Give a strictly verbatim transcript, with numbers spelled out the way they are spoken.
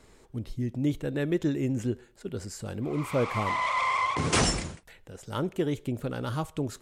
und hielt nicht an der Mittelinsel, sodass es zu einem Unfall kam. Das Landgericht ging von einer Haftungsklausel